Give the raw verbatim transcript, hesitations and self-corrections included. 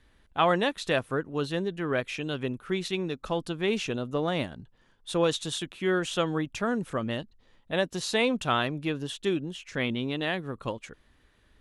Our next effort was in the direction of increasing the cultivation of the land, so as to secure some return from it, and at the same time give the students training in agriculture.